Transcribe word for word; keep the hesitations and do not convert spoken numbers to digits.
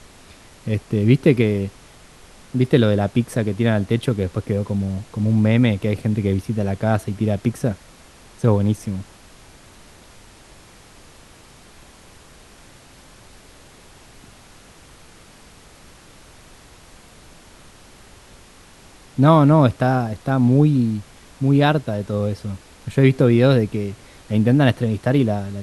Este, viste que, viste lo de la pizza que tiran al techo, que después quedó como, como un meme, que hay gente que visita la casa y tira pizza. Eso es buenísimo. No, no, está, está muy, muy harta de todo eso. Yo he visto videos de que la intentan entrevistar y la, la